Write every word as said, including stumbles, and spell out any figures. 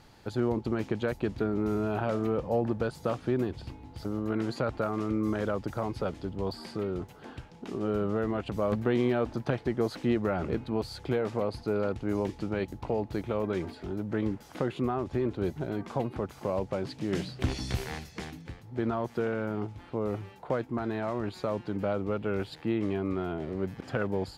So we want to make a jacket and have all the best stuff in it. So when we sat down and made out the concept, it was uh, uh, very much about bringing out the technical ski brand. It was clear for us that we want to make quality clothing, so bring functionality into it and comfort for alpine skiers. Been out there for quite many hours out in bad weather skiing and uh, with terrible